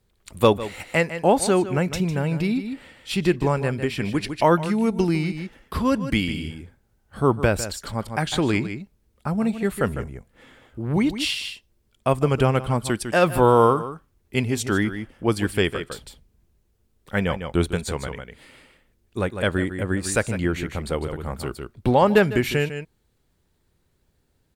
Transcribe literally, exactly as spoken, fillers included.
Vogue. And, and also, also nineteen ninety, she did Blonde Ambition, Ambition which, which arguably could be her best. best con- con- Actually, Actually, I want to hear from you. you. Which of the Madonna, Madonna concerts, concerts ever in history, history was your favorite? favorite? I know, I know there's, there's been, been so many. many. Like, like every, every every second, second year she comes out with a concert. concert. Blonde, Blonde Ambition, Ambition